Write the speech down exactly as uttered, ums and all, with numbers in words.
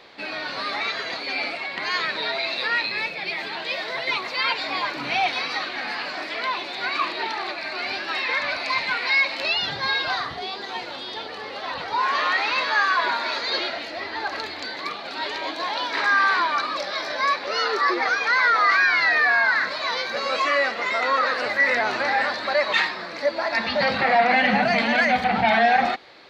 Capitán, colaboran en el seguimiento, por favor.